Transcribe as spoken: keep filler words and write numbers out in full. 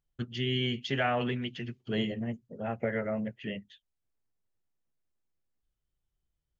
de tirar o limite de player, né? Dá pra jogar um monte de gente.